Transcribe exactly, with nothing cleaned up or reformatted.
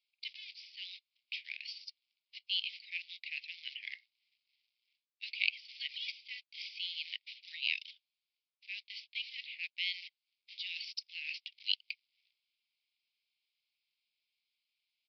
self-trust with the incredible Catherine Linhart. Okay, so let me set the scene for you about this thing that happened just last week.